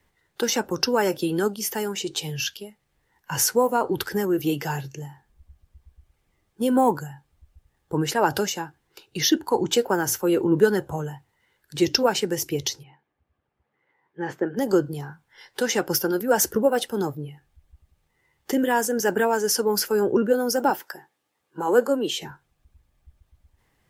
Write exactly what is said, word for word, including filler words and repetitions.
Tosia poczuła, jak jej nogi stają się ciężkie, a słowa utknęły w jej gardle. Nie mogę, pomyślała Tosia i szybko uciekła na swoje ulubione pole, gdzie czuła się bezpiecznie. Następnego dnia Tosia postanowiła spróbować ponownie. Tym razem zabrała ze sobą swoją ulubioną zabawkę, małego misia.